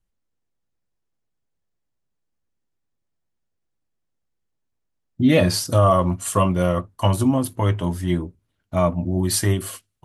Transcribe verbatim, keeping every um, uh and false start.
Yes, um, from the consumer's point of view, um, we will save